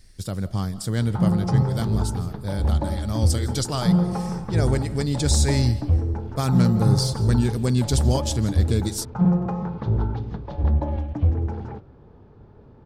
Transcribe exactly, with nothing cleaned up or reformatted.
just having a pint. So we ended up having a drink with them last night, uh, that night. And also, just like, you know, when you, when you just see band members, when you when you've just watched them at a gig, it's